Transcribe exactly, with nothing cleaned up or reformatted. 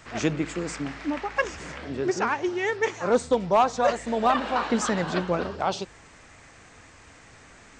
جدك شو اسمه؟ ما بعرف مش على ايامي. رستم باشا اسمه، ما عم بفهم. كل سنه بجيب ولد. عشت